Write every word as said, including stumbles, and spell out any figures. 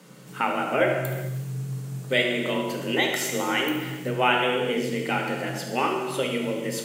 However, when you go to the next line, the value is regarded as one, so you will display